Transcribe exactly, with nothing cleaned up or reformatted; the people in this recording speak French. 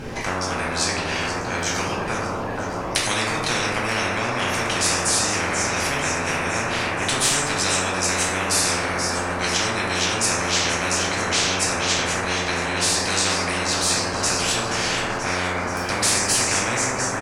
C'est la musique euh, du groupe. On écoute euh, le premier album en fait, qui est sorti euh, à la fin de l'année dernière. Et tout de suite, vous allez avoir des influences euh, de Joy Division, ça va jusqu'à Massacre, ça va jusqu'à Frederick Darius, The Zombies aussi, on pense à tout ça. Euh, donc c'est quand même